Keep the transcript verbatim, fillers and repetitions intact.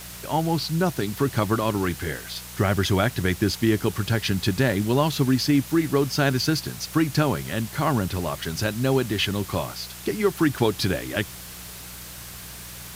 Almost nothing for covered auto repairs. Drivers who activate this vehicle protection today will also receive free roadside assistance, free towing, and car rental options at no additional cost. Get your free quote today at